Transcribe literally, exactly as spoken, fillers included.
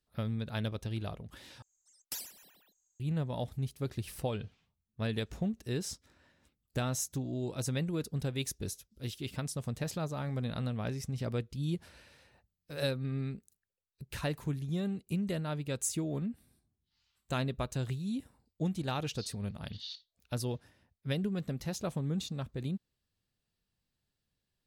äh, mit einer Batterieladung. Batterien aber auch nicht wirklich voll, weil der Punkt ist, dass du, also wenn du jetzt unterwegs bist, ich, ich kann es nur von Tesla sagen, bei den anderen weiß ich es nicht, aber die ähm, kalkulieren in der Navigation deine Batterie und die Ladestationen ein. Also wenn du mit einem Tesla von München nach Berlin